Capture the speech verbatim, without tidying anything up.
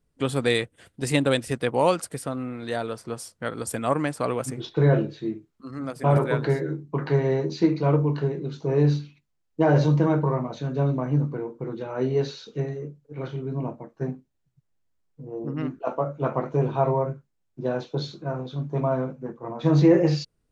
incluso de, de ciento veintisiete volts, que son ya los, los, los enormes o algo así. Industrial, sí. Ujú, los Claro, industriales. porque, porque, sí, claro, porque ustedes, ya es un tema de programación, ya me imagino, pero, pero ya ahí es eh, resolviendo la parte, eh, Ujú. la, pa- la parte del hardware, ya después ya es un tema de, de programación. Sí, es,